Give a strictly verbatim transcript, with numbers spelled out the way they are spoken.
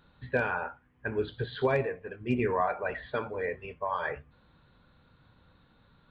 star and was persuaded that a meteorite lay somewhere nearby.